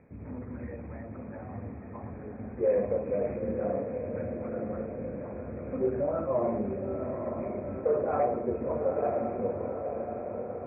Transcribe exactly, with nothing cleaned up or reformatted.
Yeah, but that's the first album, this one,